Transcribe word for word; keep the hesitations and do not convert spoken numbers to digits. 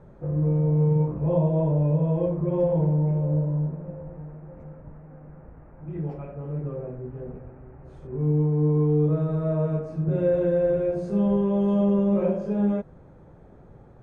بی مقدمه دارد دیگه. صورت به صورت